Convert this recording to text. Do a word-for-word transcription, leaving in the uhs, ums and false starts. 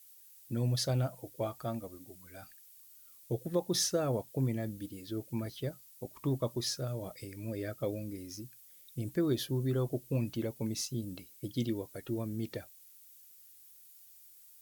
n'omusana okwaka nga bwe gubula. Okuva ku ssaawa kkumi na bbiri ez'okumakya okutuuka ku ssaawa emu ey'akawungeezi, empewo esuubira okukuntira ku misinde egiri wakati wa mita